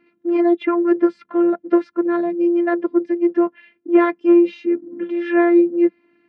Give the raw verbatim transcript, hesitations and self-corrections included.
nie na ciągłe doskonalenie, nie na dochodzenie do jakiejś bliżej, nie